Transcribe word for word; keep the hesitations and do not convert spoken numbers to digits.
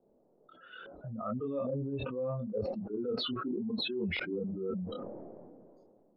Eine andere Ansicht war, dass die Bilder zu viel Emotion schüren würden.